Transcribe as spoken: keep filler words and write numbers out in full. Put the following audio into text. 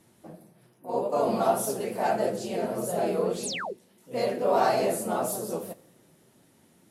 O pão nosso de cada dia nos dai hoje, perdoai as nossas ofensas,